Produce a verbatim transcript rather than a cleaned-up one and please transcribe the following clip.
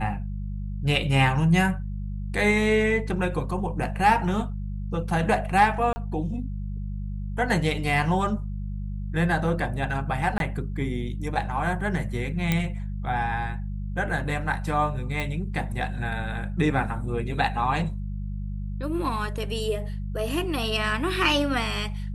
là nhẹ nhàng luôn nhá. Cái trong đây còn có một đoạn rap nữa, tôi thấy đoạn rap á, cũng rất là nhẹ nhàng luôn, nên là tôi cảm nhận là bài hát này cực kỳ như bạn nói đó, rất là dễ nghe và rất là đem lại cho người nghe những cảm nhận là đi vào lòng người như bạn nói. Đúng rồi, tại vì bài hát này à, nó hay mà